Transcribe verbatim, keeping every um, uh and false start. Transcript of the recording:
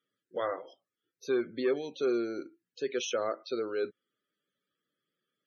Wow. To be able to take a shot to the ribs